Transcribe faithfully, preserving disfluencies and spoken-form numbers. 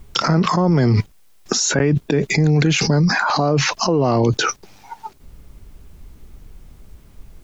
"An omen," said the Englishman half aloud.